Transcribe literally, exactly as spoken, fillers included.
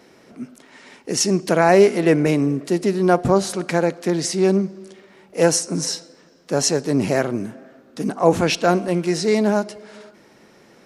Es sind drei Elemente, die den Apostel charakterisieren. Erstens, dass er den Herrn, den Auferstandenen, gesehen hat.